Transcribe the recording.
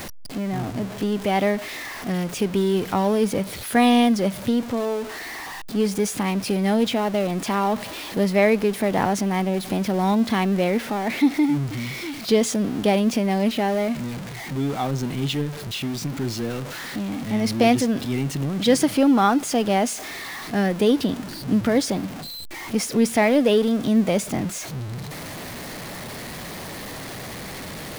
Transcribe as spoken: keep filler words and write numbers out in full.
You know, it'd be better uh, to be always with friends, with people. Use this time to know each other and talk. It was very good for Dallas and I. We spent a long time very far, mm-hmm. just getting to know each other. Yeah. We, I was in Asia and she was in Brazil. Yeah, and, and we spent we just, getting to know each just other. a few months, I guess, uh, dating in person. We started dating in distance. Mm-hmm.